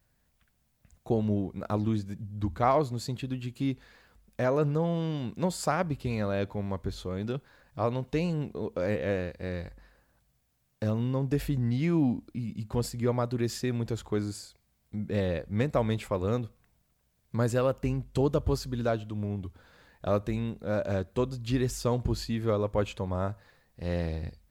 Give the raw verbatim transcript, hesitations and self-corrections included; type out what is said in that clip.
como a luz do caos, no sentido de que ela não, não sabe quem ela é como uma pessoa ainda. Ela não tem... É, é, é, ela não definiu e, e conseguiu amadurecer muitas coisas é, mentalmente falando, mas ela tem toda a possibilidade do mundo. Ela tem é, é, toda a direção possível ela pode tomar. É,